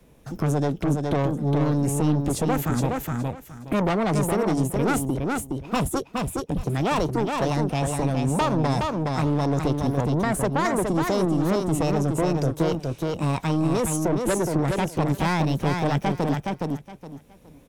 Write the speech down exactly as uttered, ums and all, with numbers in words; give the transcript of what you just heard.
cosa del tutto, del tutto non semplice da fare, da fare. E abbiamo la gestione degli imprevisti. Eh sì, eh sì, perché magari tu puoi anche essere un bomber a livello tecnico, ma se quando ti difendi non ti sei reso conto che eh, hai messo il piede sulla cacca di cane, che con la cacca di